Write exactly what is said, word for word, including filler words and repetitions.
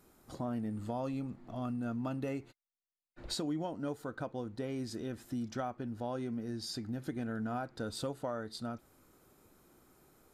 decline in volume on uh, Monday. So we won't know for a couple of days if the drop in volume is significant or not. Uh, so far, it's not